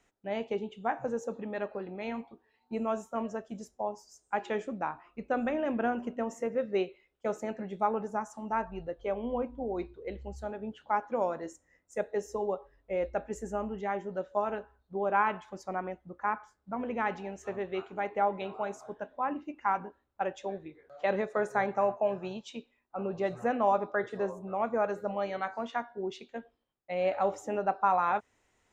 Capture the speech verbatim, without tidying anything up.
né, que a gente vai fazer seu primeiro acolhimento e nós estamos aqui dispostos a te ajudar. E também lembrando que tem o C V V, que é o Centro de Valorização da Vida, que é um oito oito, ele funciona vinte e quatro horas. Se a pessoa está é, precisando de ajuda fora do horário de funcionamento do CAPS, dá uma ligadinha no C V V que vai ter alguém com a escuta qualificada para te ouvir. Quero reforçar então o convite no dia dezenove, a partir das nove horas da manhã, na Concha Acústica, é, a Oficina da Palavra.